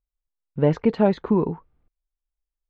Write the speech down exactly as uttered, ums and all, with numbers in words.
Vasketøjskurv